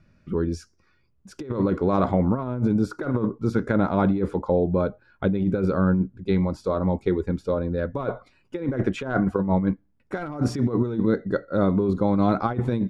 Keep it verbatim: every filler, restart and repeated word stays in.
where he just, just gave up like a lot of home runs and just kind of a, just a kind of odd year for Cole, but I think he does earn the game one start. I'm okay with him starting there. But getting back to Chapman for a moment, kind of hard to see what really uh, what was going on. I think